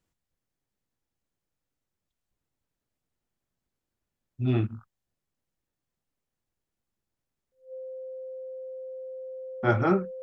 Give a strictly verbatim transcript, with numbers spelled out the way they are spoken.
Hı. Aha.